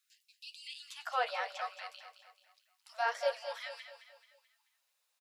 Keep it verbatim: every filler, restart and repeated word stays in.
بدون اینکه کاری انجام بدیم و خیلی مهمه.